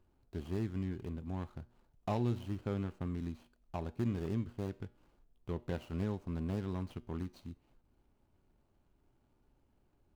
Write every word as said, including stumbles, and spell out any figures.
Te zeven uur in de morgen alle zigeunerfamilies, alle kinderen inbegrepen, door personeel van de Nederlandse politie